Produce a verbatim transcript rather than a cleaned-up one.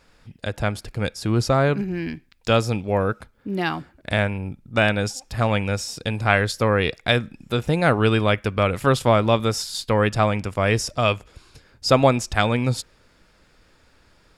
attempts to commit suicide. Mm-hmm. Doesn't work. No. And then is telling this entire story. I, the thing I really liked about it, first of all, I love this storytelling device of someone's telling this